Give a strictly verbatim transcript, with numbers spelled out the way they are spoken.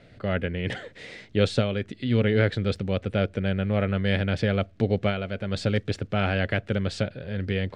Gardeniin, jossa olit juuri yhdeksäntoista vuotta täyttäneenä nuorena miehenä siellä puku päällä vetämässä lippistä päähän ja kättelemässä N B A:n